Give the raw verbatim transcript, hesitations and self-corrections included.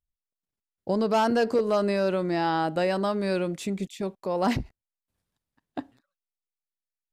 Onu ben de kullanıyorum ya. Dayanamıyorum çünkü çok kolay.